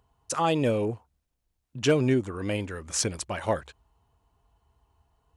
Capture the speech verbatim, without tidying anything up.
I know, Joe knew the remainder of the sentence by heart.